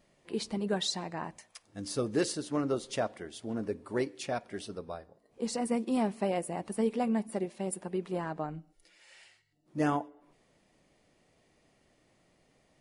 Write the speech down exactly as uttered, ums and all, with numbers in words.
Isten igazságát. And so this is one of those chapters, one of the great chapters of the Bible. És ez egy ilyen fejezet, az egyik legnagyszerűbb fejezet a Bibliában. Now,